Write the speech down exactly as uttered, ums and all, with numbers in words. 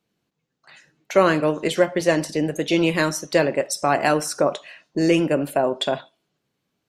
Triangle is represented in the Virginia House of Delegates by L. Scott Lingamfelter.